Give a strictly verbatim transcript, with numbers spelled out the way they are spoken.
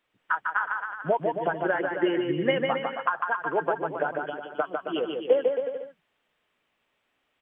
More like they never attack Robert Mugabe.